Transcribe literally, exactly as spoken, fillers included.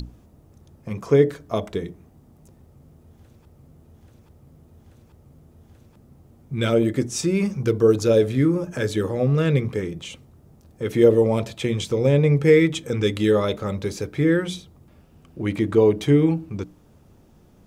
and click Update. Now you could see the bird's eye view as your home landing page. If you ever want to change the landing page and the gear icon disappears, we could go to the